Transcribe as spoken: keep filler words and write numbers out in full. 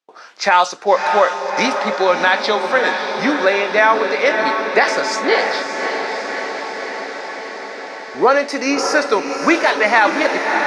child support court. These people are not your friends. You laying down with the enemy. That's a snitch. Run into these systems. We got to have, we have to